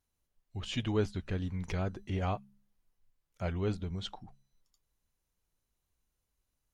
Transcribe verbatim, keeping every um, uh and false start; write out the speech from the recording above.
au sud-ouest de Kaliningrad et à à l'ouest de Moscou.